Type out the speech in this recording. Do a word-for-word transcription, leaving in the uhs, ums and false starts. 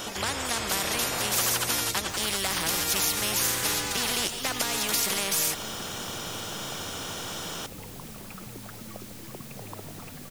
Mga maritis, ang ilahang chismis, dili na ma-useless.